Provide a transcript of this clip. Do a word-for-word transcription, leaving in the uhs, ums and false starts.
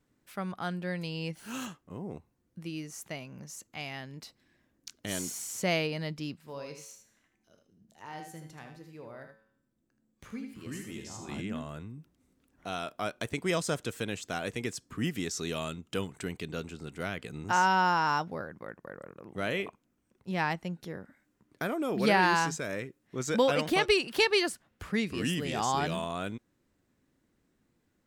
from underneath oh. these things and, and say in a deep voice, uh, as in times of yore, previously, previously on... on Uh, I, I think we also have to finish that. I think it's previously on Don't Drink in Dungeons and Dragons. Ah, word, word, word, word. Right? Yeah, I think you're... I don't know. What yeah. did I used to say? Was it? Well, it can't fu- be. It can't be just previously, previously on. on.